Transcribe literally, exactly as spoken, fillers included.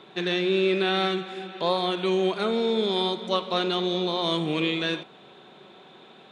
إلينا قالوا أنطقنا الله الذي